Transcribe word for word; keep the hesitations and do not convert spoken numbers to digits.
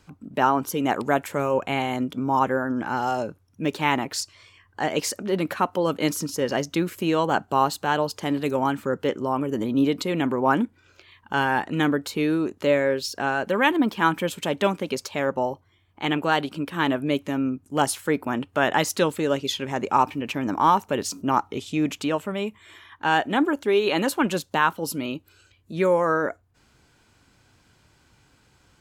balancing that retro and modern uh, mechanics. Uh, except in a couple of instances, I do feel that boss battles tended to go on for a bit longer than they needed to, number one. Uh, number two, there's uh, the random encounters, which I don't think is terrible, and I'm glad you can kind of make them less frequent, but I still feel like you should have had the option to turn them off, but it's not a huge deal for me. Uh, number three, and this one just baffles me, your